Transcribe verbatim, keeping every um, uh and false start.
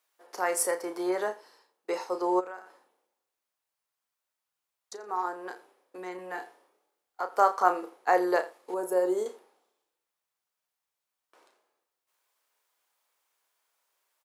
تعيسات يدير بحضور جمع من الطاقم الوزاري